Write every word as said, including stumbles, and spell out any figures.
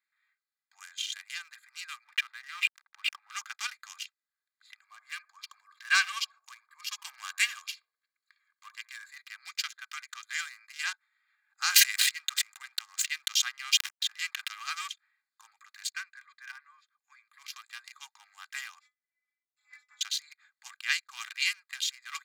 pues serían definidos muchos de ellos pues como no católicos, sino más bien pues como luteranos o incluso como ateos. Porque hay que decir que muchos católicos de hoy en día, hace ciento cincuenta o doscientos años, serían catalogados como protestantes luteranos o incluso, ya digo, como ateos. Y esto es así porque hay corrientes ideológicas